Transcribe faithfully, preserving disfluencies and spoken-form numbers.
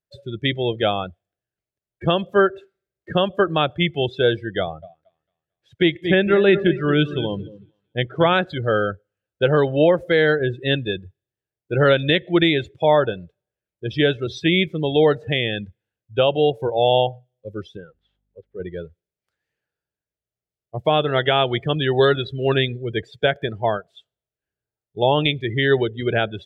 to the people of God. Comfort, comfort my people, says your God. Speak tenderly to Jerusalem and cry to her that her warfare is ended, that her iniquity is pardoned, that she has received from the Lord's hand double for all of her sins. Let's pray together. Our Father and our God, we come to your word this morning with expectant hearts, longing to hear what you would have to